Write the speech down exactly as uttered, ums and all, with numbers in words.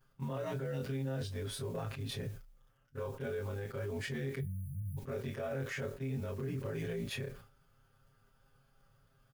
મારા ગણતરીના જ દિવસો બાકી છે. ડોક્ટરે મને કહ્યું છે કે પ્રતિકારક શક્તિ નબળી પડી રહી છે.